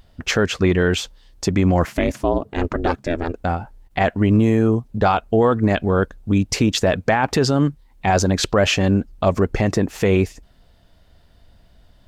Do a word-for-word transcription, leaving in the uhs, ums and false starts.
church leaders to be more faithful and productive. And uh, at renew dot org network, we teach that baptism as an expression of repentant faith